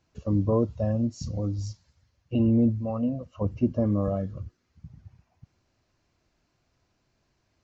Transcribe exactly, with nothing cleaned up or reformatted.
from both ends was in mid-morning for tea-time arrival.